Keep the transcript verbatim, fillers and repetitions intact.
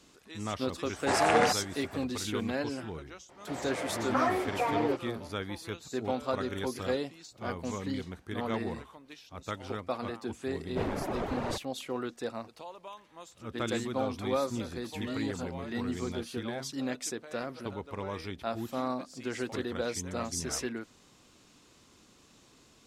Notre présence est conditionnelle. Tout ajustement futur dépendra des progrès accomplis dans les, pour parler de paix et des conditions sur le terrain. Les talibans doivent réduire les niveaux de violence inacceptables afin de jeter les bases d'un cessez-le-feu.